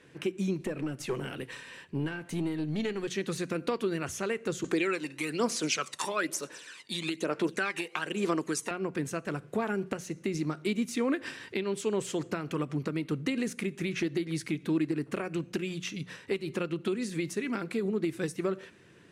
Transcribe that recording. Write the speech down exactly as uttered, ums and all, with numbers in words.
anche internazionale. Nati nel millenovecentosettantotto nella saletta superiore del Genossenschaftskreuz in Literaturtage, arrivano quest'anno, pensate, alla quarantasettesima edizione, e non sono soltanto l'appuntamento delle scrittrici e degli scrittori, delle traduttrici e dei traduttori svizzeri, ma anche uno dei festival